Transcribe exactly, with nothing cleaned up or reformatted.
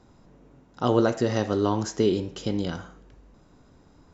I Would like to Have A Long stay in Kenya